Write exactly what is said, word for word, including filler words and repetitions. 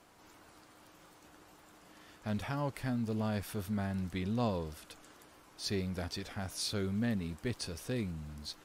And how can the life of man be loved, seeing that it hath so many bitter things,